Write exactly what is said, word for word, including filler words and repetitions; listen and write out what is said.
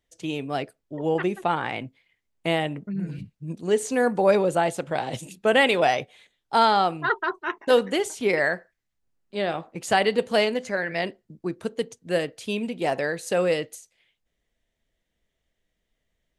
team. Like, we'll be fine. And mm-hmm. listener, boy, was I surprised. But anyway, um, so this year, you know, excited to play in the tournament. We put the, the team together. So it's